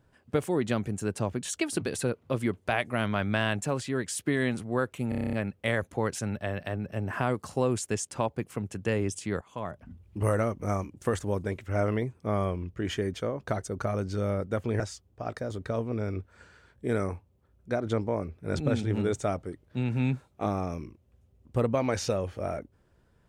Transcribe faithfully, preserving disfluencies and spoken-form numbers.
Before we jump into the topic, just give us a bit of your background, my man. Tell us your experience working in airports and, and, and how close this topic from today is to your heart. Word up. Um, first of all, thank you for having me. Um, appreciate y'all. Cocktail College uh, definitely has a podcast with Kelvin, and, you know, got to jump on, and especially mm-hmm. for this topic. Mm-hmm. Um, but about myself, uh,